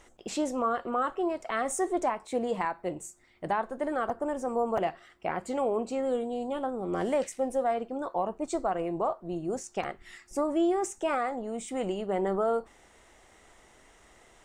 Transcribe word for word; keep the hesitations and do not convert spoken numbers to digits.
she's mar- marking it as if it actually happens. യഥാർത്ഥത്തിൽ നടക്കുന്നൊരു സംഭവം പോലെ ക്യാറ്റിന് ഓൺ ചെയ്ത് കഴിഞ്ഞ് കഴിഞ്ഞാൽ അത് നല്ല എക്സ്പെൻസീവ് ആയിരിക്കും എന്ന് ഉറപ്പിച്ച് പറയുമ്പോൾ we use can. So we use can usually whenever